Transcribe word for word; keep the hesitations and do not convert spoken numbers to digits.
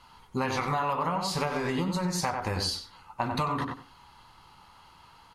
La jornada laboral serà de dilluns a dissabtes, en torn